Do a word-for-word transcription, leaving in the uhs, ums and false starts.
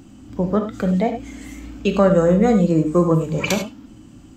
부분? 근데 이걸 열면 이게 윗부분이 되죠?